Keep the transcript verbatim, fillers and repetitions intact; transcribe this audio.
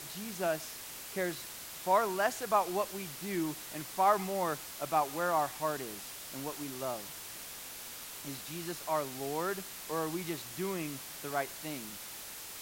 Jesus cares far less about what we do and far more about where our heart is and what we love. Is Jesus our Lord, or are we just doing the right thing?